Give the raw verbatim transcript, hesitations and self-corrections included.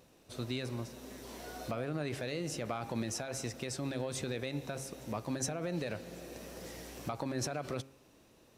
sus diezmos. Va a haber una diferencia, va a comenzar, si es que es un negocio de ventas, va a comenzar a vender, va a comenzar a prosperar.